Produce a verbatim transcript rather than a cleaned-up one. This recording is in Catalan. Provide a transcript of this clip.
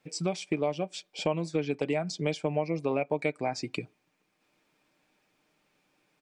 Aquests dos filòsofs són els vegetarians més famosos de l'època clàssica.